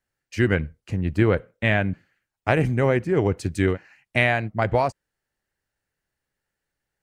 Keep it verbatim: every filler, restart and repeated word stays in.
Joubin, can you do it? And I had no idea what to do. And my boss